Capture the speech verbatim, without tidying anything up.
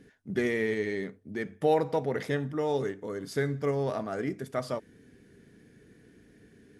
de, de Porto, por ejemplo, o, de- o del centro a Madrid, estás a